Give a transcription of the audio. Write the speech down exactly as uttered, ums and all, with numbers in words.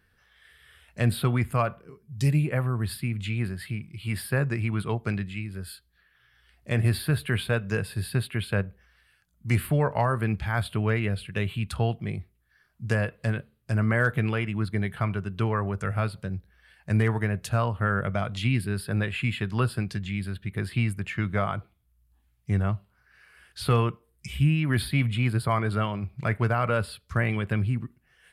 And so we thought, did he ever receive Jesus? He, he said that he was open to Jesus. And his sister said this. His sister said, before Arvin passed away yesterday, he told me that an, an American lady was going to come to the door with her husband, and they were going to tell her about Jesus and that she should listen to Jesus because he's the true God, you know? So he received Jesus on his own, like without us praying with him. He